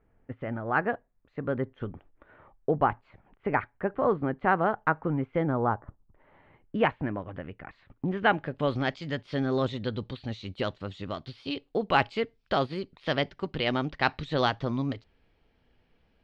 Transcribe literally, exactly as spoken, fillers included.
не се налага, ще бъде чудно. Обаче, сега, какво означава, ако не се налага? И аз не мога да ви кажа. Не знам какво значи да ти се наложи да допуснеш идиот в живота си, обаче този съвет го приемам така пожелателно.